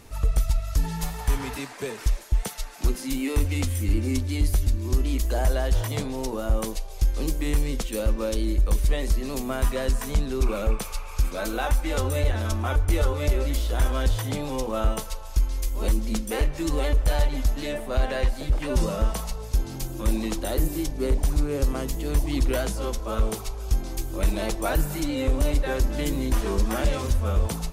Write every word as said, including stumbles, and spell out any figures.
Give me the best. Mo ti yó bí fèrè Jésù orí kalaṣí mo wà o. Ó ń gbé mi jù àbáyé of friends inú magazine ló wà o. If I laugh your way and I'm happy your way, oríṣà machine mo wà o. When the bed do enter the play Father Jíjó wà o. On the ties the bed do ẹ máa jó bí grasshopper o. When I pass the way that been into my own